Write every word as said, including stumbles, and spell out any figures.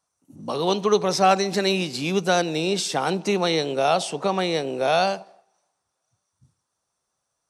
భగవంతుడు ప్రసాదించిన ఈ జీవితాన్ని శాంతిమయంగా సుఖమయంగా